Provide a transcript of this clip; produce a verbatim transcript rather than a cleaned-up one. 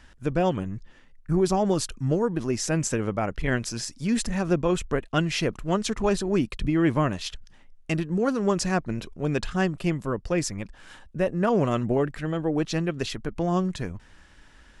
The bellman, who was almost morbidly sensitive about appearances, used to have the bowsprit unshipped once or twice a week to be revarnished, and it more than once happened, when the time came for replacing it, that no one on board could remember which end of the ship it belonged to.